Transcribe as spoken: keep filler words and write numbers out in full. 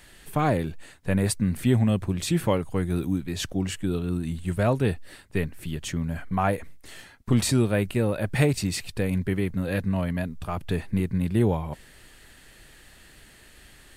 fejl, da næsten fire hundrede politifolk rykkede ud ved skoleskyderiet i Uvalde den fireogtyvende maj. Politiet reagerede apatisk, da en bevæbnet atten-årig mand dræbte nitten elever.